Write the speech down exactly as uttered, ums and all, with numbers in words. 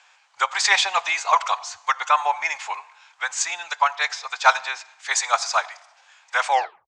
The appreciation of these outcomes would become more meaningful when seen in the context of the challenges facing our society. Therefore,